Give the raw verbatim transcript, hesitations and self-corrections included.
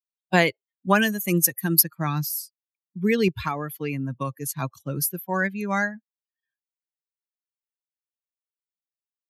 But one of the things that comes across really powerfully in the book is how close the four of you are.